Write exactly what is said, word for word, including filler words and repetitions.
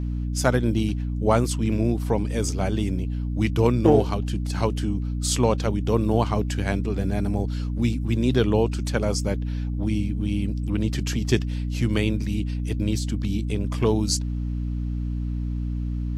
Suddenly, once we move from Ezlaleni, we don't know how to how to slaughter. We don't know how to handle an animal. We we need a law to tell us that we we we need to treat it humanely. It needs to be enclosed.